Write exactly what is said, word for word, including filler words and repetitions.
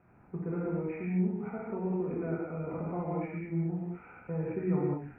وثلاثة وعشرين ونص حتى وصلوا إلى أربعة وعشرين ونص في اليوم.